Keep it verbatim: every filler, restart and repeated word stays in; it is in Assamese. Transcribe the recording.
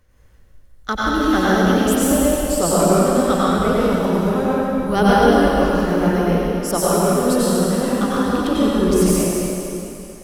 আপুনি সাংবাদিক হিচাপে চহৰখনৰ সাম্প্ৰদায়িক সংঘৰ্ষৰ হোৱা বাতৰি প্ৰচাৰৰ বাবে চহৰখনৰ জনসাধাৰণ আতংকিত হৈ পৰিছে।